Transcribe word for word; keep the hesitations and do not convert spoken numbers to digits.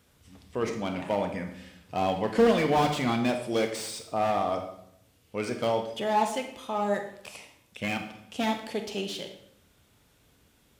first one and following him. Uh, we're currently watching on Netflix, uh, what is it called? Jurassic Park Camp Camp Cretaceous.